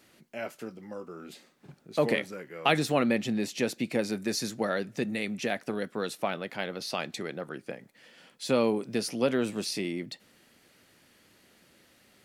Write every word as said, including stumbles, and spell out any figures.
after the murders, as okay. far as that goes. I just want to mention this just because of this is where the name Jack the Ripper is finally kind of assigned to it and everything. So this letter is received.